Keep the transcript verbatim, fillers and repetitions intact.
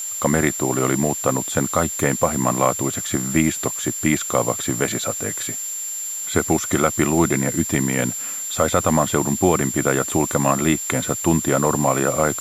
vaikka merituuli oli muuttanut sen kaikkein pahimmanlaatuiseksi viistoksi piiskaavaksi vesisateeksi. Se puski läpi luiden ja ytimien, sai sataman seudun puodinpitäjät sulkemaan liikkeensä tuntia normaalia aikaa